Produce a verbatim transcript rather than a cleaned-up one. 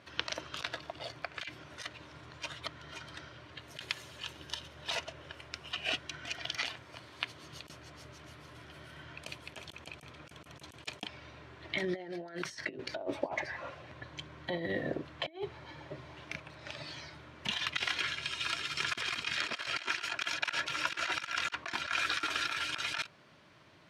And then one scoop of water. Okay.